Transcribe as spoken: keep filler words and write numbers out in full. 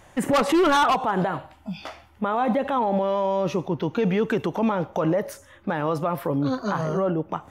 It's pursuing her up and down. My wife just come on Sokoto Kebi okay to come and collect my husband from me. I roll up.